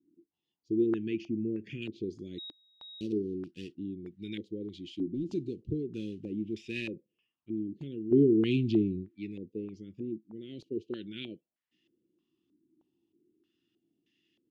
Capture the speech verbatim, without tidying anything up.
So then it makes you more conscious, like, other one, you know, the next wedding she shoot. But that's a good point, though, that you just said, um, kind of rearranging, you know, things. And I think when I was first starting out,